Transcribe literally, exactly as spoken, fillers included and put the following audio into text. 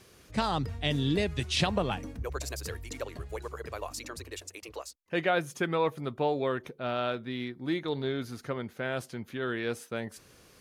Come and live the Chumba life. No purchase necessary. V G W. Void where prohibited by law. See terms and conditions. eighteen plus. Hey guys, it's Tim Miller from The Bulwark. Uh, the legal news is coming fast and furious. Thanks